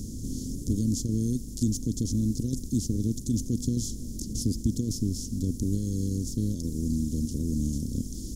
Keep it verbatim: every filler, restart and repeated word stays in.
puguem saber quins cotxes han entrat i sobretot quins cotxes sospitosos de poder fer algun, doncs, alguna